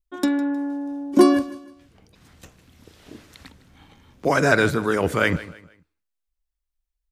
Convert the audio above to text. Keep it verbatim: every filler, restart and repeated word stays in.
Boy, that is the real thing.